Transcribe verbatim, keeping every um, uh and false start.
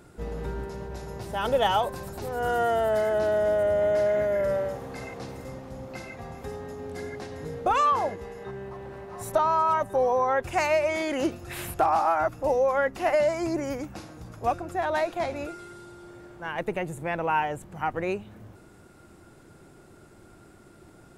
Sound it out. Boom! Star for Katie. Star for Katie. Welcome to L A, Katie. Nah, I think I just vandalized property.